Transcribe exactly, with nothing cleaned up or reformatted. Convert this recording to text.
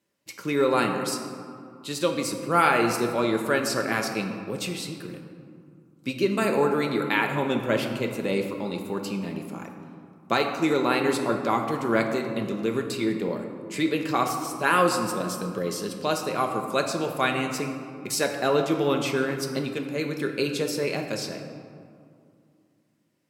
Clear aligners. Just don't be surprised if all your friends start asking, what's your secret? Begin by ordering your at-home impression kit today for only fourteen ninety-five. Byte clear aligners are doctor-directed and delivered to your door. Treatment costs thousands less than braces, plus they offer flexible financing, accept eligible insurance, and you can pay with your H S A F S A.